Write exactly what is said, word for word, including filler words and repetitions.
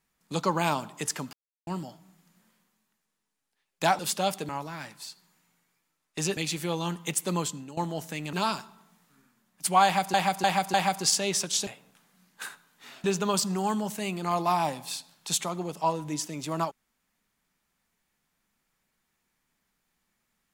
Look around. It's completely normal. That stuff in our lives. Is it makes you feel alone? It's the most normal thing. Not. That's why I have to, I have to, I have to, I have to say such say. It is the most normal thing in our lives to struggle with all of these things. You are not